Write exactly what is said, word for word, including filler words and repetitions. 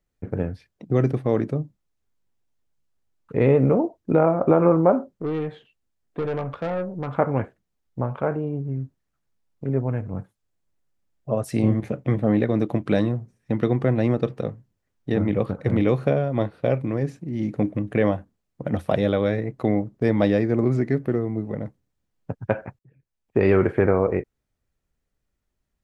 preferencia. ¿Y cuál es tu favorito? Eh, no, la, la normal es, tiene manjar, manjar nuez. Manjar y, y le pones nuez. Oh, sí, en mi, fa- en mi familia cuando es cumpleaños siempre compran la misma torta. Y es Ah, mil hoja, es mil hoja, manjar, nuez y con, con crema. Bueno, falla la weá, es como te desmayáis de lo dulce que es, pero es muy buena. Sí, yo prefiero eh,